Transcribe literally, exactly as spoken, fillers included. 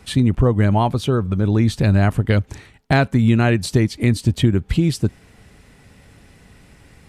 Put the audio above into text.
Senior Program Officer of the Middle East and Africa at the United States Institute of Peace. The